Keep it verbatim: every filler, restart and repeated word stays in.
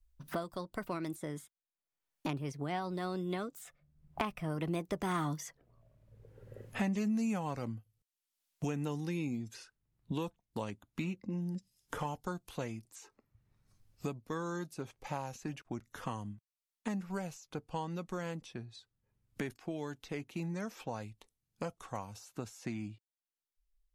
vocal performances, and his well-known notes echoed amid the boughs. And in the autumn, when the leaves looked like beaten copper plates, the birds of passage would come and rest upon the branches before taking their flight across the sea.